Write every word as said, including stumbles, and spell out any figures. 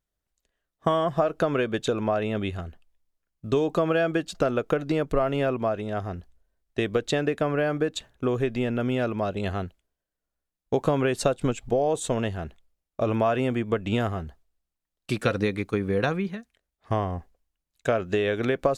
ਹਾਂ, ਹਰ ਕਮਰੇ ਵਿੱਚ ਅਲਮਾਰੀਆਂ ਵੀ ਹਨ। ਦੋ ਕਮਰਿਆਂ ਵਿੱਚ ਤਾਂ ਲੱਕੜ ਦੀਆਂ ਪੁਰਾਣੀਆਂ ਅਲਮਾਰੀਆਂ ਹਨ ਅਤੇ ਬੱਚਿਆਂ ਦੇ ਕਮਰਿਆਂ ਵਿੱਚ ਲੋਹੇ ਦੀਆਂ ਨਵੀਆਂ ਅਲਮਾਰੀਆਂ ਹਨ। ਉਹ ਕਮਰੇ ਸੱਚਮੁੱਚ ਬਹੁਤ ਸੋਹਣੇ ਹਨ। ਅਲਮਾਰੀਆਂ ਵੀ ਵੱਡੀਆਂ ਹਨ। ਕੀ ਘਰ ਦੇ ਅੱਗੇ ਕੋਈ ਵਿਹੜਾ ਵੀ ਹੈ? ਹਾਂ, ਘਰ ਦੇ ਅਗਲੇ ਪਾਸੇ